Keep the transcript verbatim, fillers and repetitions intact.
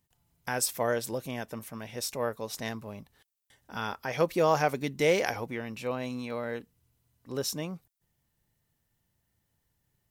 as far as looking at them from a historical standpoint. Uh, I hope you all have a good day. I hope you're enjoying your listening.